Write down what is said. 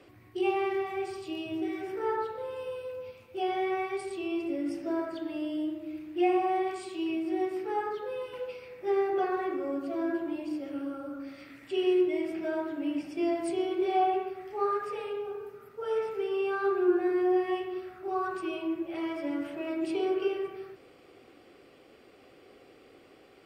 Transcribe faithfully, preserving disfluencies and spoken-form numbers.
Yes, Jesus loves me. Yes, Jesus loves me. Yes, Jesus loves me. The Bible tells me so. Jesus loves me still today, wanting with me on my way, wanting as a friend to give.